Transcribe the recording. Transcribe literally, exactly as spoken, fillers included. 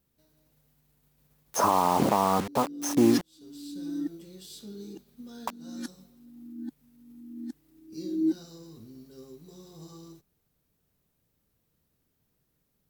茶飯不思